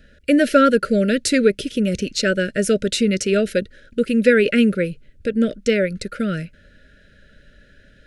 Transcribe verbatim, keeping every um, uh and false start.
In the farther corner, two were kicking at each other as opportunity offered, looking very angry, but not daring to cry.